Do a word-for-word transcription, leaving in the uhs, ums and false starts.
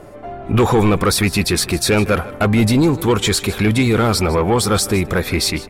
Духовно-просветительский центр объединил творческих людей разного возраста и профессий.